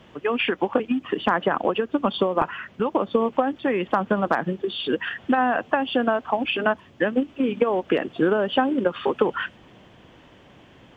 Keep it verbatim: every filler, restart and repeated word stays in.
优势不会因此下降。我就这么说吧，如果说关税上升了百分之十，那但是呢，同时呢，人民币又贬值了相应的幅度。